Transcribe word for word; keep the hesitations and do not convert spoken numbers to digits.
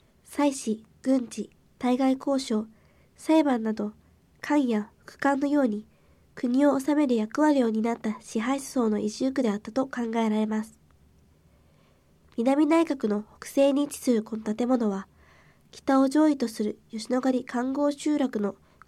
祭祀、軍事、対外交渉、裁判など、官や副官のように国を治める役割を担った支配層の一翼であったと考えられます。南内閣の北西に位置するこの建物は、北を上位とする吉野ヶ里環合集落の